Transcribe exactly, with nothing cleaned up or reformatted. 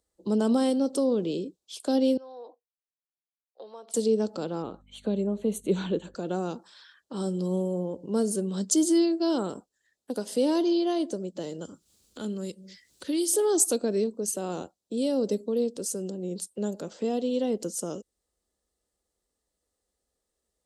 まあ、名前の通り光のお祭りだから、光のフェスティバルだから、あのまず街中がなんかフェアリーライトみたいな、あのクリスマスとかでよくさ家をデコレートするのになんかフェアリーライトさ